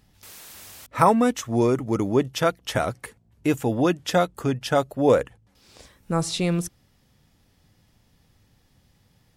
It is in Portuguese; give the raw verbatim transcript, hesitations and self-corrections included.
How much wood would a woodchuck chuck if a woodchuck could chuck wood? Nós tínhamos